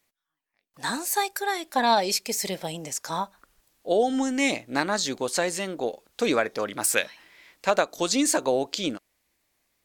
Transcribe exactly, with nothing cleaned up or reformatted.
何歳くらいから意識すればいいんですか？おおむねななじゅうごさいぜん後と言われております。ただ個人差が大きいの